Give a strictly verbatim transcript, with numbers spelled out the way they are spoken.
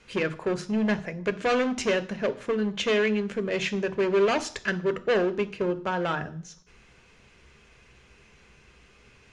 He, of course, knew nothing, but volunteered the helpful and cheering information that we were lost and would all be killed by lions.